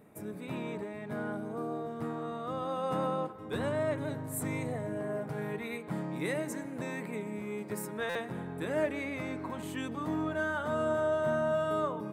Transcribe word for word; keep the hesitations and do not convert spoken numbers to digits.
तस्वीर ना हो बेरुत सी है मेरी ये जिंदगी जिसमें तेरी खुशबू ना हो।